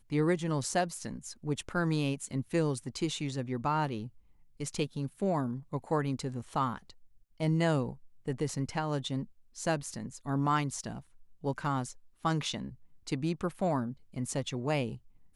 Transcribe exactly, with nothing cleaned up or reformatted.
The original substance, which permeates and fills the tissues of your body, is taking form according to the thought. And know that this intelligent substance or mind stuff will cause function to be performed in such a way